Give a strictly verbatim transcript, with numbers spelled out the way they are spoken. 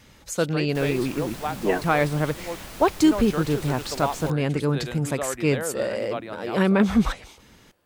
suddenly, you know, you, you, yeah. tires, whatever. What do people do if they have to stop suddenly and they go into things like skids? Uh, I remember my